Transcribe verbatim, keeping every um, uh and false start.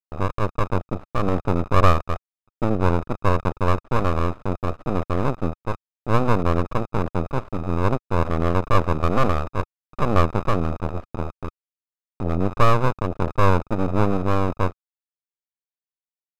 è stata ufficialmente dichiarata, spingere tutta la popolazione nelle filtrazioni con l'Egitto, rendendo nel contempo impossibile ricorrere nelle case abbandonate, ormai totalmente distrutte. In ogni caso, comportava più di due milioni di